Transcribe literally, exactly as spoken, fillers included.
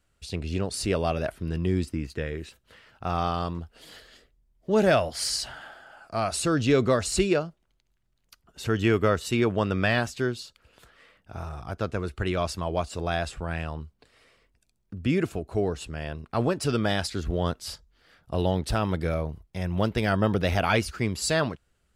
Interesting, because you don't see a lot of that from the news these days. Um, what else? Uh, Sergio Garcia. Sergio Garcia won the Masters. Uh, I thought that was pretty awesome. I watched the last round. Beautiful course, man. I went to the Masters once a long time ago, and one thing I remember, they had ice cream sandwich.